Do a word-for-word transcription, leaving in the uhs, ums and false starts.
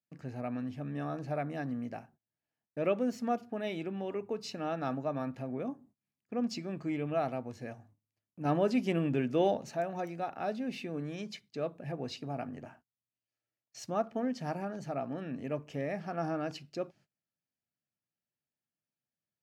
그 사람은 현명한 사람이 아닙니다. 여러분 스마트폰에 이름 모를 꽃이나 나무가 많다고요? 그럼 지금 그 이름을 알아보세요. 나머지 기능들도 사용하기가 아주 쉬우니 직접 해보시기 바랍니다. 스마트폰을 잘하는 사람은 이렇게 하나하나 직접